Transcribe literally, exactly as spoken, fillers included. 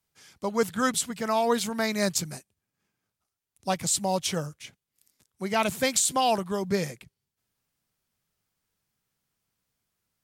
But with groups, we can always remain intimate, like a small church. We got to think small to grow big.